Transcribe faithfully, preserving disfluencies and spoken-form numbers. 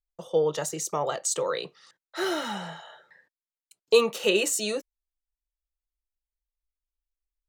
the whole Jussie Smollett story. In case you